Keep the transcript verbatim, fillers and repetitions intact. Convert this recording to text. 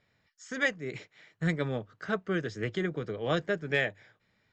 すべて、なんかもうカップルとしてできることが終わった後で、